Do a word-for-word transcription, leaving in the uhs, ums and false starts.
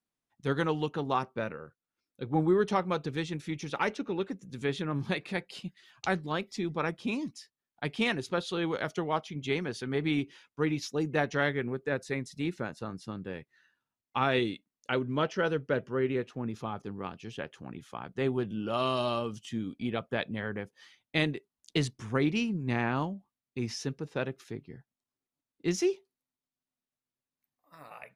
they're going to look a lot better. Like when we were talking about division futures, I took a look at the division. I'm like, I can't, I'd like to, but I can't. I can't, especially after watching Jameis, and maybe Brady slayed that dragon with that Saints defense on Sunday. I I would much rather bet Brady at twenty-five than Rodgers at twenty-five. They would love to eat up that narrative. And is Brady now a sympathetic figure? Is he? I